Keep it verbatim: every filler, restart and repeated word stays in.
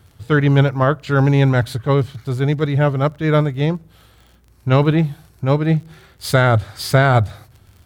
thirty-minute mark, Germany and Mexico. If, does anybody have an update on the game? Nobody? Nobody? Sad, sad.